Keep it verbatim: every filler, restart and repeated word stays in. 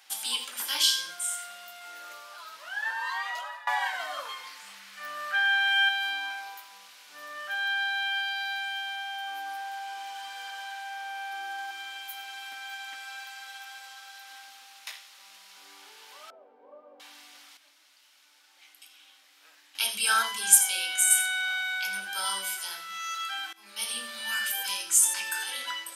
Be professions. And beyond these figs, and above them, many more figs I couldn't